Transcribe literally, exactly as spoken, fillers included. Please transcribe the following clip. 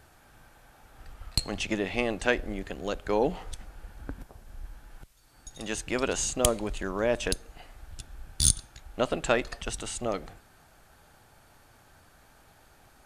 Once you get it hand tightened, you can let go and just give it a snug with your ratchet. Nothing tight, just a snug.